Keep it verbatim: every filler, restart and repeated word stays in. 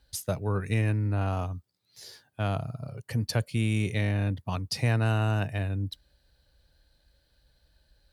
that were in uh, uh, Kentucky and Montana and